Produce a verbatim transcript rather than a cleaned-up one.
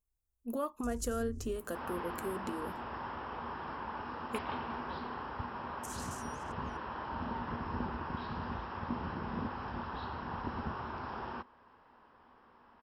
Gwok macol tye ka tuko ki odilo.